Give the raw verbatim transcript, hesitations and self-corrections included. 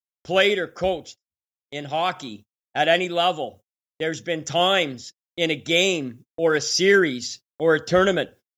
played or coached in hockey at any level, there's been times in a game or a series or a tournament